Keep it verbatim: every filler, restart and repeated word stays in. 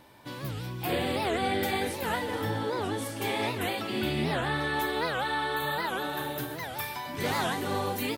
Eres la luz que me guía, ya no vi